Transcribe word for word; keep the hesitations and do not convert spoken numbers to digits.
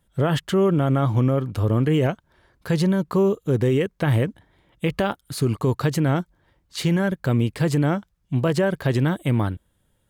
ᱨᱟᱥᱴᱨᱚ ᱱᱟᱱᱟᱦᱩᱱᱟᱹᱨ ᱫᱷᱚᱨᱚᱱ ᱨᱮᱭᱟᱜ ᱠᱷᱟᱡᱱᱟ ᱠᱚ ᱟᱹᱫᱟᱹᱭ ᱮᱫ ᱛᱟᱦᱮᱸᱫ, ᱮᱴᱟᱜ ᱥᱩᱞᱠᱚ ᱠᱷᱟᱡᱱᱟ, ᱪᱷᱤᱱᱟᱹᱨ ᱠᱟᱹᱢᱤ ᱠᱷᱟᱡᱱᱟ, ᱵᱟᱡᱟᱨ ᱠᱷᱟᱡᱱᱟ ᱮᱢᱟᱱ ᱾